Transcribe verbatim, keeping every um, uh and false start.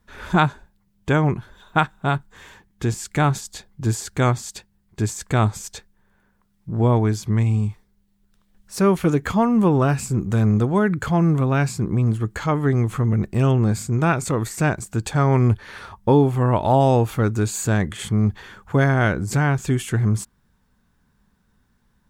Ha! Don't! Ha ha! Disgust! Disgust! Disgust! Woe is me. So for the convalescent then, the word convalescent means recovering from an illness, and that sort of sets the tone overall for this section, where Zarathustra himself